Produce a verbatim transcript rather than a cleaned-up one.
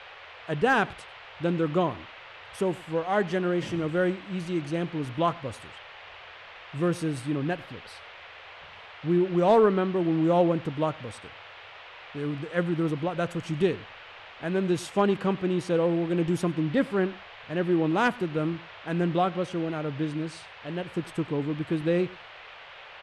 adapt, then they're gone. So for our generation, a very easy example is Blockbusters versus, you know, Netflix. We, we all remember when we all went to Blockbuster. There, every, there was a block, that's what you did. And then this funny company said, oh, we're going to do something different, and everyone laughed at them, and then Blockbuster went out of business, and Netflix took over because they